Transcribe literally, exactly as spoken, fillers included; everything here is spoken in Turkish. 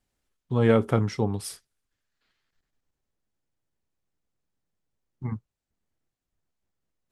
Buna yeltenmiş olması. Hı.